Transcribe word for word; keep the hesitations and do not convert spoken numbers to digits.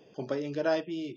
ผมไปเองก็ได้พี่